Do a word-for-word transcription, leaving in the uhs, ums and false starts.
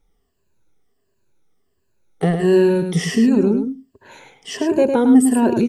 Eee, düşünüyorum. Şöyle ben mesela ilk